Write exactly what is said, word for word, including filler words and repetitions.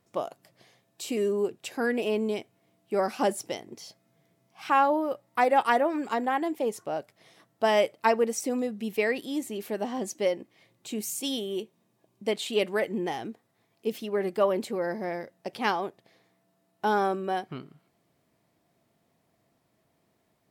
book to turn in your husband, how, I don't, I don't, I'm not on Facebook, but I would assume it would be very easy for the husband to see that she had written them if he were to go into her, her account. Um, hmm.